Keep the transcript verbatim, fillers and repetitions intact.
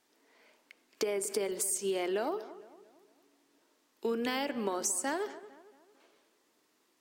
Desde el cielo, una hermosa